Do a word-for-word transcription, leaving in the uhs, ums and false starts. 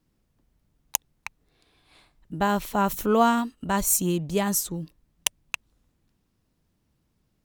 Bafafloa basie bianso.